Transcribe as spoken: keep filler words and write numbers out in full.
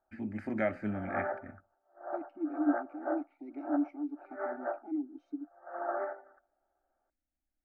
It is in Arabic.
بالفرجة على الفيلم من الآخر يعني. أكيد أنا معاك، أقول لك حاجة، أنا مش عاوز أضحك عليك، أنا وأسرتي